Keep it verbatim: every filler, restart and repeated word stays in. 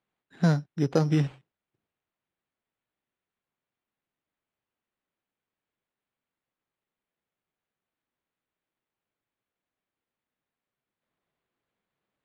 Ja, yo también.